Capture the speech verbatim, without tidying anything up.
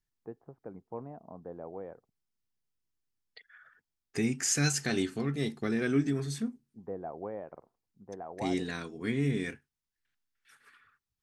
Texas, California o Delaware. Texas, California. ¿Y cuál era el último socio? Delaware. Delaware. Delaware.